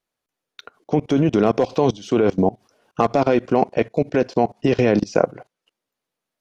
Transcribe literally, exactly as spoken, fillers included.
Compte tenu de l'importance du soulèvement, un pareil plan est complètement irréalisable.